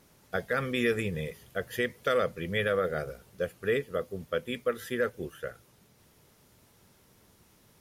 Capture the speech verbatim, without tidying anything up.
A canvi de diners, excepte la primera vegada, després va competir per Siracusa.